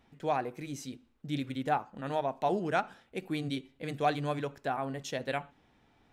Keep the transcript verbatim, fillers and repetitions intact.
eventuale crisi di liquidità, una nuova paura e quindi eventuali nuovi lockdown, eccetera.